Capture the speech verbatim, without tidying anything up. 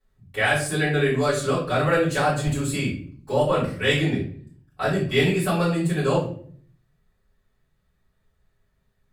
Gas cylinder ఇన్వాయిస్లో కనబడని ఛార్జ్ని చూసి కోపం రేగింది. అది దేనికి సంబంధించినదో